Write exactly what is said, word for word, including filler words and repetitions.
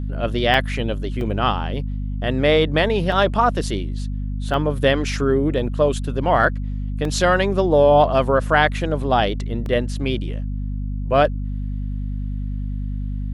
of the action of the human eye and made many hypotheses, some of them shrewd and close to the mark, concerning the law of refraction of light in dense media. But